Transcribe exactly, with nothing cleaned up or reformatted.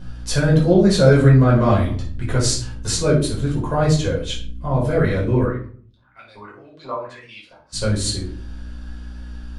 Turned all this over in my mind because the slopes of Little Christchurch are very alluring, and they would all belong to Eva so soon.